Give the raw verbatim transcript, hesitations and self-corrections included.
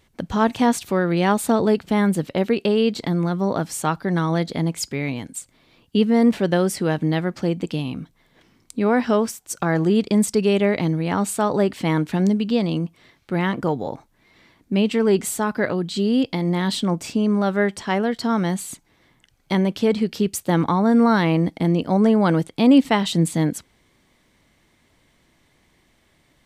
the podcast for Real Salt Lake fans of every age and level of soccer knowledge and experience, even for those who have never played the game. Your hosts are lead instigator and Real Salt Lake fan from the beginning, Brant Goebel, Major League Soccer O G and national team lover Tyler Thomas, and the kid who keeps them all in line and the only one with any fashion sense.